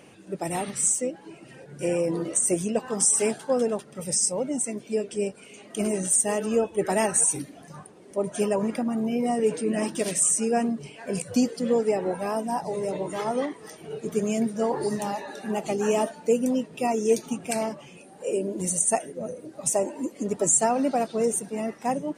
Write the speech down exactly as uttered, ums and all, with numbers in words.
prepararse, eh, seguir los consejos de los profesores, en el sentido que, que es necesario prepararse, porque es la única manera de que una vez que reciban el título de abogada o de abogado y teniendo una, una calidad técnica y ética eh, necesaria, o sea, indispensable para poder desempeñar el cargo,